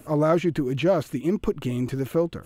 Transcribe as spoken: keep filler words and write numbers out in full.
allows you to adjust the input gain to the filter.